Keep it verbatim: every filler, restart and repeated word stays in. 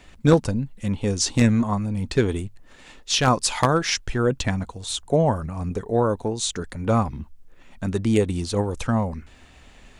Milton, in his Hymn on the Nativity, shouts harsh puritanical scorn on the oracles stricken dumb, and the deities overthrown.